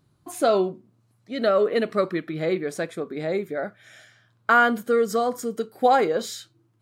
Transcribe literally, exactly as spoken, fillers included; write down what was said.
Also, you know, inappropriate behavior, sexual behavior. And there's also the quiet